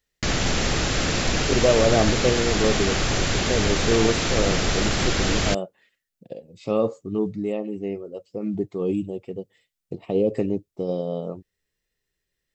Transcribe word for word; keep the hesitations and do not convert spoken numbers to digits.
ده وأنا عامة برضه بس الفكرة إن الشو واسطة لسه كلها شرف ونبل، يعني زي ما الأفلام بتورينا كده. الحياة كانت